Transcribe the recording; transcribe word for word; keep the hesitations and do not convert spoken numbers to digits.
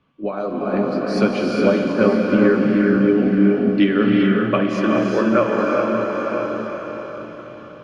Wildlife such as white-tailed deer, mule, deer, bison, or elk.